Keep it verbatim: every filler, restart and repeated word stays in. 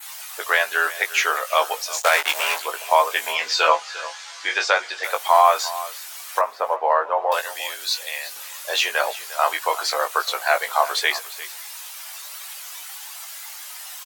the grander picture of what society means, what equality means. So we've decided to take a pause from some of our normal interviews, and as you know, uh, we focus our efforts on having conversations.